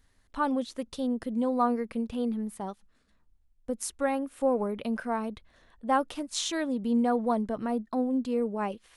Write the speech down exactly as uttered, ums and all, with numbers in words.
upon which the king could no longer contain himself, but sprang forward and cried, "Thou canst surely be no one but my own dear wife."